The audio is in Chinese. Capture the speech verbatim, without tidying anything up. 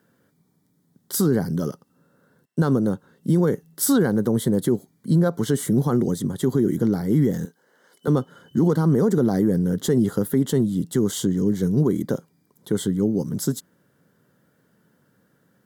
自然的了。那么呢，因为自然的东西呢就应该不是循环逻辑嘛，就会有一个来源。那么如果它没有这个来源呢，正义和非正义就是由人为的，就是由我们自己